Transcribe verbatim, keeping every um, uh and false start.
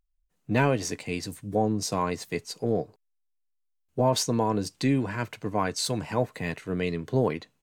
Now it is a case of one size fits all. Whilst the miners do have to provide some healthcare to remain employed,